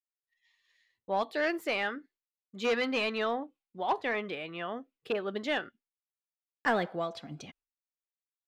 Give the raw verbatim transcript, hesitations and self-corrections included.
Walter and Sam, Jim and Daniel, Walter and Daniel, Caleb and Jim. I like Walter and Daniel.